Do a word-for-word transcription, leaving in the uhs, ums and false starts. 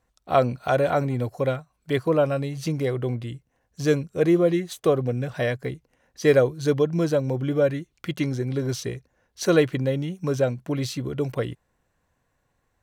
आं आरो आंनि नखरा बेखौ लानानै जिंगायाव दं दि जों ओरैबायदि स्ट'र मोननो हायाखै, जेराव जोबोद मोजां मोब्लिबारि फिटिंजों लोगोसे सोलायफिन्नायनि मोजां पलिसिबो दंफायो।